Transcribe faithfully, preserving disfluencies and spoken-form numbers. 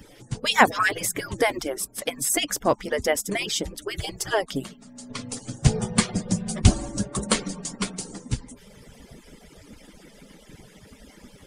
We have highly skilled dentists in six popular destinations within Turkey.